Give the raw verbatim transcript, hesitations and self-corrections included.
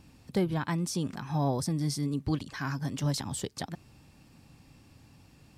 对，比较安静，然后甚至是你不理他，他可能就会想要睡觉。